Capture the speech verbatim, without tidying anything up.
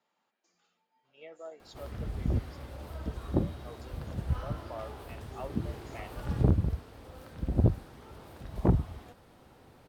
Nearby historical buildings include the courthouses, dog park, and outlet manor.